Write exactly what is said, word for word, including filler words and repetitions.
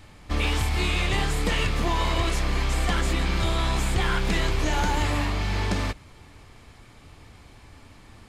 Извилистый путь затянулся петлей.